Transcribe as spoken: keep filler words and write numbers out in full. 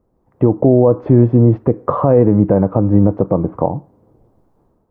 旅行は中止にして帰るみたいな感じになっちゃったんですか？